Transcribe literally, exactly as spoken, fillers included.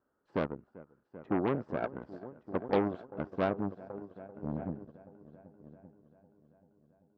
seven. To win sadness, suppose a sadness.